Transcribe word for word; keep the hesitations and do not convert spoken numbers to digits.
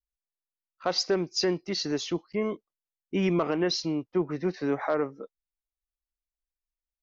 Xas tamettant-is d asuki i yimeɣnasen n tugdut d uḥareb.